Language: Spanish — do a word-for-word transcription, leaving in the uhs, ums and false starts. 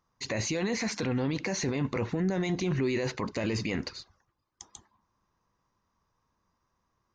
Estaciones astronómicas se ven profundamente influidas por tales vientos.